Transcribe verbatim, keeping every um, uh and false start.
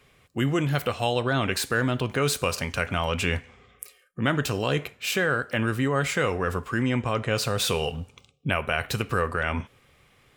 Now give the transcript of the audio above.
We wouldn't have to haul around experimental ghost-busting technology. Remember to like, share, and review our show wherever premium podcasts are sold. Now back to the program.